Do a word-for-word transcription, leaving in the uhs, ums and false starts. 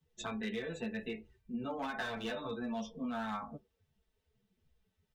anteriores, es decir, no ha cambiado, no tenemos una